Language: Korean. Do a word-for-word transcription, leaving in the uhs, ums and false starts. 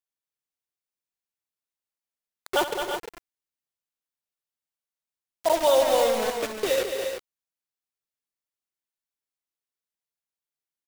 어머, 어머, 어머, 어떡해.